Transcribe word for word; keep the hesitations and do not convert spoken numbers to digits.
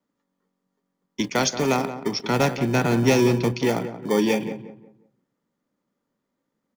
Ikastola euskarak indar handia duen tokia, Goierri.